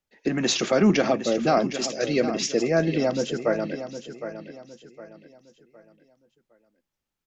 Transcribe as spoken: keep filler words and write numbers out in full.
Il-Ministru Farrugia ħabbar dan fi stqarrija ministerjali li għamel fil-Parlament.